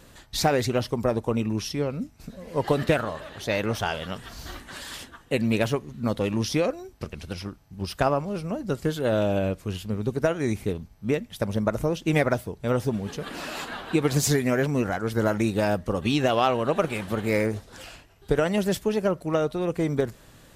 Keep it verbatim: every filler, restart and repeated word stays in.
sabe si lo has comprado con ilusión o con terror. O sea, él lo sabe, ¿no? En mi caso notó ilusión, porque nosotros buscábamos, ¿no? Entonces, uh, pues me preguntó qué tal y dije, bien, estamos embarazados, y me abrazó, me abrazó mucho. Y yo pensé, este señor es muy raro, es de la Liga Provida o algo, ¿no? Porque, porque... Pero años después he calculado todo lo que he invertido